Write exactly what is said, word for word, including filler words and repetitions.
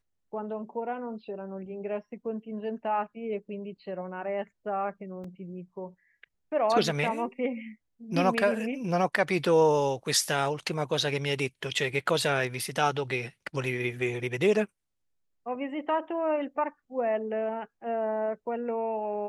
quando ancora non c'erano gli ingressi contingentati e quindi c'era una ressa che non ti dico. Però Scusami, diciamo che... non ho, Dimmi, ca- dimmi. non ho capito questa ultima cosa che mi hai detto, cioè che cosa hai visitato che volevi ri- rivedere? Ho visitato il Park Güell, eh, quello